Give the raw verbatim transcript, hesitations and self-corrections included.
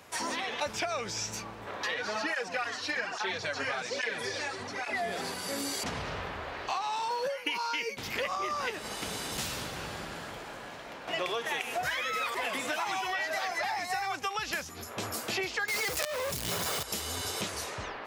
A toast. Cheers, cheers guys, cheers. Cheers, everybody. Cheers. Cheers. Cheers. Oh my God! Delicious. He said it was delicious. He said it was delicious. She's drinking it too.